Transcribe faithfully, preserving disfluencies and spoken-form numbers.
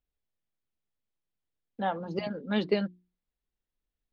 Não, mas dentro mas dentro